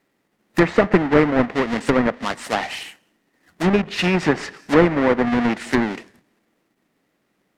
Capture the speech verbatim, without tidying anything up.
There's something way more important than filling up my flesh. We need Jesus way more than we need food.